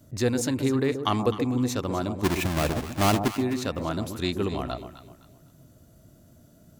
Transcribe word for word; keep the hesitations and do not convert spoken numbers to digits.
ജനസംഖ്യയുടെ അമ്പത്തിമൂന്ന് ശതമാനം പുരുഷന്മാരും നാൽപ്പത്തിയേഴ് ശതമാനം സ്ത്രീകളുമാണ്.